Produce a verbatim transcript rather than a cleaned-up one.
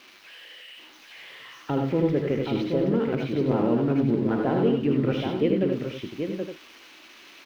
Al fons d'aquest sistema es trobava un embut metàl·lic i un recipient de...